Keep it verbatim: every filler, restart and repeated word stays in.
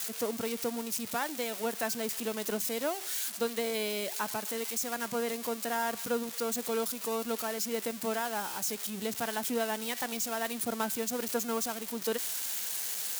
un proyecto municipal de Huertas Life Kilómetro Cero, donde aparte de que se van a poder encontrar productos ecológicos locales y de temporada asequibles para la ciudadanía, también se va a dar información sobre estos nuevos agricultores.